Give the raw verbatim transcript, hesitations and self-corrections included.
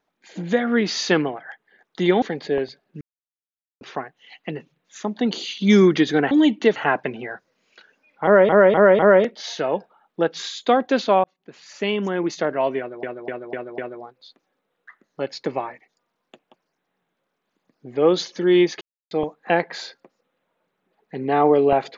very similar. The only difference is in front, and something huge is going to only diff happen here. All right, all right, all right, all right. So let's start this off the same way we started all the other, the other, the other, the other, the other ones. Let's divide. Those threes cancel x, and now we're left